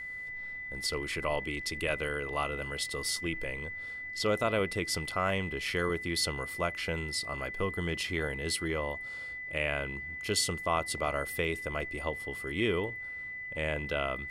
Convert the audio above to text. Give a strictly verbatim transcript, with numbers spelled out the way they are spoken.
And so we should all be together. A lot of them are still sleeping. So I thought I would take some time to share with you some reflections on my pilgrimage here in Israel and just some thoughts about our faith that might be helpful for you. And um,